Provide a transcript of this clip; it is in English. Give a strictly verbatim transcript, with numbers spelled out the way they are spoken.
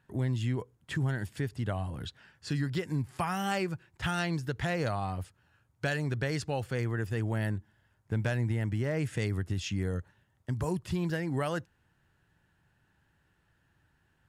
wins you two hundred fifty dollars. So you're getting five times the payoff betting the baseball favorite if they win than betting the N B A favorite this year. And both teams, I think, relative.